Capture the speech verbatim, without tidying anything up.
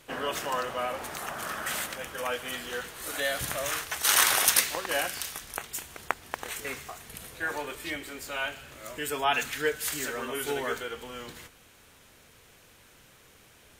Be real smart about it. Make your life easier. Or gas powered. Or gas. Be careful of the fumes inside. Well, there's a lot of drips here on the floor. We're losing a good bit of bloom.